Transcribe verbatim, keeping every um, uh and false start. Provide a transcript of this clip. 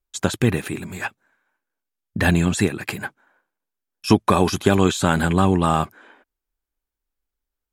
sitä spedefilmiä. Danny on sielläkin. Sukkahousut jaloissaan hän laulaa